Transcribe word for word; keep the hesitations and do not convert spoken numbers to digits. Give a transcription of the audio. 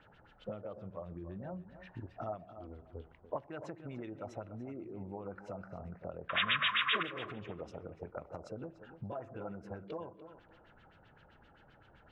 շնորհակալություն պարոն Գյուլինյան, պատկերացրեք մի երիտասարդի, որը քսանքանհինգ տարեկան է, դեպքում ինչ որ դասագրաֆիա կարդացել է, բայց դրանից հետո